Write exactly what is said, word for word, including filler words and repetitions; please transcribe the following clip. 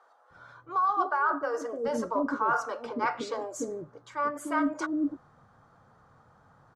I'm all about those invisible cosmic connections that transcend time.